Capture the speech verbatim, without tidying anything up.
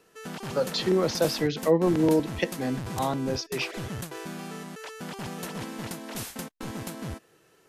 The two assessors overruled Pittman on this issue.